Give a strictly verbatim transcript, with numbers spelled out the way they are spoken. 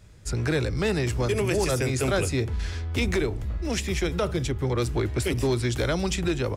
sunt grele. Management, bună, administrație. E greu. Nu știi niciodată. Dacă începe un război peste Uite. douăzeci de ani, am muncit degeaba.